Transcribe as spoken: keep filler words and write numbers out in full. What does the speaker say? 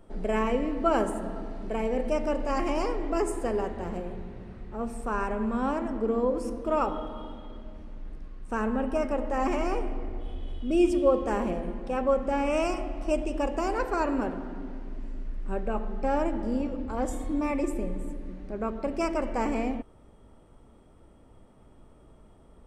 Drive बस, driver क्या करता है, बस चलाता है। A farmer groves crop, farmer क्या करता है, बीज बोता है। क्या बोता है, खेती करता है ना farmer. A doctor give us medicines, तो डॉक्टर क्या करता है,